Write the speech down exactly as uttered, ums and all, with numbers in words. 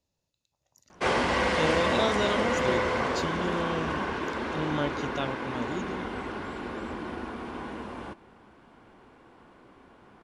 É, elas eram as duas. Tinha uma que tava com o marido.